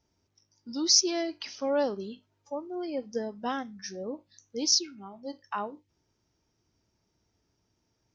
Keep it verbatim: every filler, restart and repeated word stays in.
Lucia Cifarelli, formerly of the band Drill, later rounded out